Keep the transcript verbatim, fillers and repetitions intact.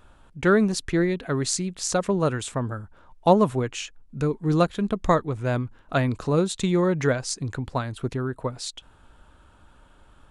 During this period, I received several letters from her, all of which, though reluctant to part with them, I enclosed to your address in compliance with your request.